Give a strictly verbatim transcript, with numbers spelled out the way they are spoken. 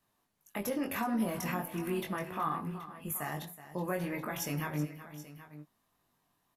I didn't come here to have you read my palm, he said, already regretting having...